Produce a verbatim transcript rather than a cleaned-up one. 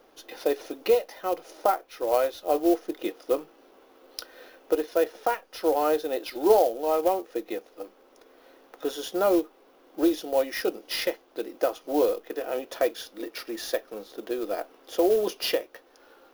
if they forget how to factorise, I will forgive them. But if they factorise and it's wrong, I won't forgive them. Because there's no reason why you shouldn't check that it does work. It only takes literally seconds to do that. So always check